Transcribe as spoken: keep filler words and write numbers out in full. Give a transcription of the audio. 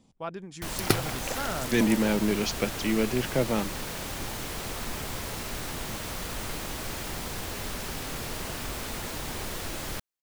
Why didn't you see under the sign? Vendi mewn i'r ysbyty wedi'r cyfan.